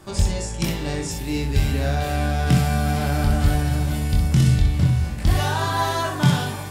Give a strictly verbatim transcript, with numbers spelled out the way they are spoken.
Es quien la escribirá.